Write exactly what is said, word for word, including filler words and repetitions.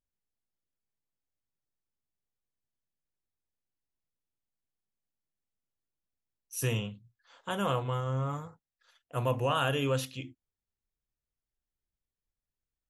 Sim. Ah, não, é uma, é uma boa área. Eu acho que